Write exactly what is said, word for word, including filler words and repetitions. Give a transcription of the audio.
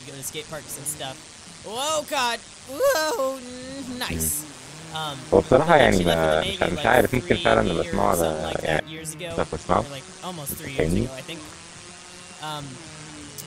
go to skate parks and stuff. Whoa, God! Whoa! Nice. Um, وبصراحة يعني ما مش, مش عارف ممكن فعلا الأسماء ده يعني stuff was not. Like almost three years ago, I think. Um,